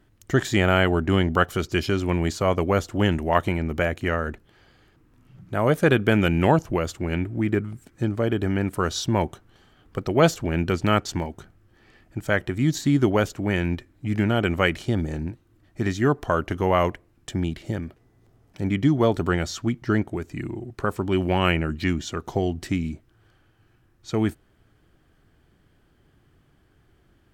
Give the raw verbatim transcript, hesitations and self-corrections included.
Trixie and I were doing breakfast dishes when we saw the west wind walking in the backyard. Now, if it had been the northwest wind, we'd have invited him in for a smoke, but the west wind does not smoke. In fact, if you see the west wind, you do not invite him in. It is your part to go out to meet him. And you do well to bring a sweet drink with you, preferably wine or juice or cold tea. So we've